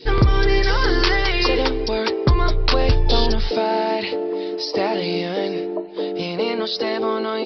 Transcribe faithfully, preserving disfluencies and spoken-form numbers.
The morning or late. Set at work, on my way, bonafide stallion. Ain't no stable, no.